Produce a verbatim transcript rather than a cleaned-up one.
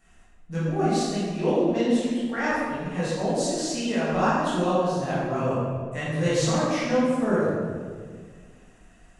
The boys think the old minister's grafting has all succeeded about as well as that row, and they search no further.